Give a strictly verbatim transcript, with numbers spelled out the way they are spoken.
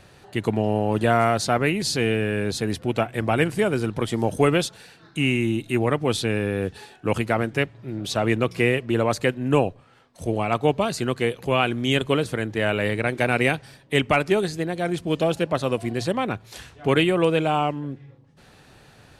que como ya sabéis eh, se disputa en Valencia desde el próximo jueves y, y bueno, pues eh, lógicamente sabiendo que Bilbao Basket no juega la Copa, sino que juega el miércoles frente a la Gran Canaria, el partido que se tenía que haber disputado este pasado fin de semana. Por ello lo de la